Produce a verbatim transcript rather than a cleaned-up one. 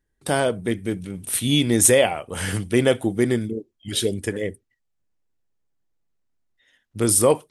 انت ب... ب... ب... في نزاع بينك وبين النوم، مش انت تنام. بالظبط.